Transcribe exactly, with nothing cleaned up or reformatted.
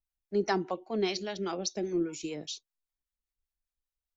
ni tampoc coneix les noves tecnologies.